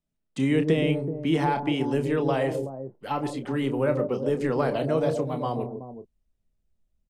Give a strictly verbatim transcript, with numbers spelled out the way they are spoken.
do your thing, be happy, live your life, obviously grieve or whatever, but live your life. I know that's what my mom would